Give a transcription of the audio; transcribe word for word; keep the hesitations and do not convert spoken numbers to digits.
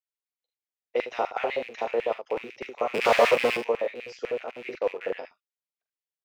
Eta haren karrera politikoan nabarmendu egin zuen handik aurrera.